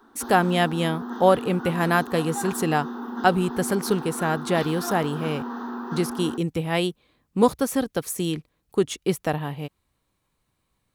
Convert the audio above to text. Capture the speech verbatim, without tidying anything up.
کامیابیاں اور امتحانات کا یہ سلسلہ ابھی تسلسل کے ساتھ جاری وساری ہے جس کی انتہائی مختصر تفصیل کچھ اس طرح ہے۔